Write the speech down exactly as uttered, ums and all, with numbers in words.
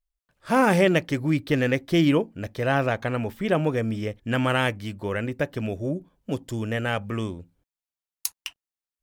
Haha hena kĩgui kĩnene kĩirũ na kĩrathaka na mũbira mũgemie na marangi ngũrani ta kĩmũhu, mũtune na blue.